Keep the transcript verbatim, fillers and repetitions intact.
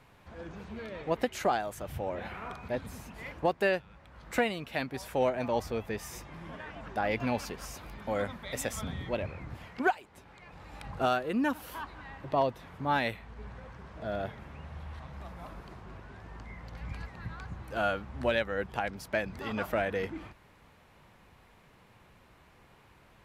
what the trials are for. That's what the training camp is for, and also this diagnosis or assessment, whatever. Right! Uh, enough about my uh, uh, whatever time spent in a Friday.